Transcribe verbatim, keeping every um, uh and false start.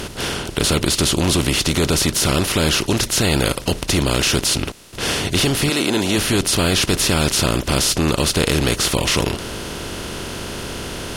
Deshalb ist es umso wichtiger, dass Sie Zahnfleisch und Zähne optimal schützen. Ich empfehle Ihnen hierfür zwei Spezialzahnpasten aus der Elmex-Forschung.